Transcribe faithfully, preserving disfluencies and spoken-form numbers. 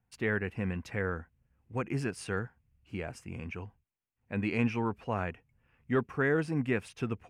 stared at him in terror. "What is it, sir?" he asked the angel. And the angel replied, "Your prayers and gifts to the poor